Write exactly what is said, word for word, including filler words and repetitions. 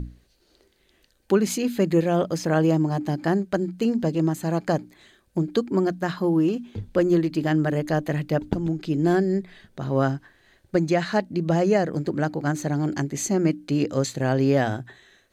Polisi Federal Australia mengatakan penting bagi masyarakat untuk mengetahui penyelidikan mereka terhadap kemungkinan bahwa penjahat dibayar untuk melakukan serangan antisemit di Australia.